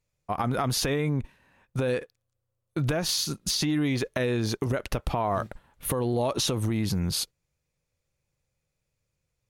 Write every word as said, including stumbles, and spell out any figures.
I'm I'm saying that this series is ripped apart for lots of reasons.